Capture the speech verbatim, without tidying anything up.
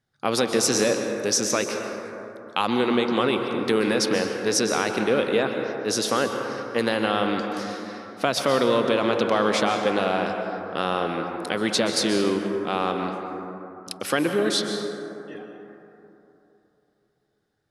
I was like, this is it. This is like, I'm going to make money doing this, man. This is, I can do it. Yeah, this is fine. And then um, fast forward a little bit, I'm at the barber shop, and uh, um, I reach out to um, a friend of yours.